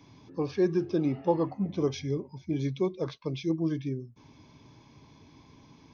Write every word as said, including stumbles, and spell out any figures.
pel fet de tenir poca contracció o fins i tot expansió positiva.